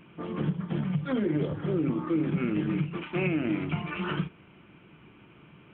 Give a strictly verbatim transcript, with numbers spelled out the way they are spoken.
Mm, mm, mm, mm, mm.